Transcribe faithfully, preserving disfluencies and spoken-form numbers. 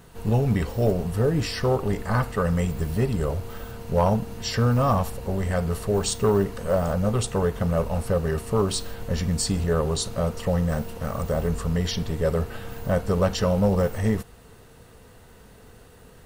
Lo and behold, very shortly after I made the video, well, sure enough, we had the fourth story, uh, another story coming out on February first. As you can see here, I was uh, throwing that uh, that information together uh, to let you all know that, hey,